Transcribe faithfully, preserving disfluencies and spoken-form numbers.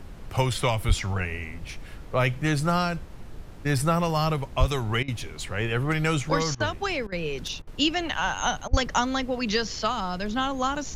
post office rage. Like there's not there's not a lot of other rages, right? Everybody knows road rage. Or subway rage. Even uh, like unlike what we just saw, there's not a lot of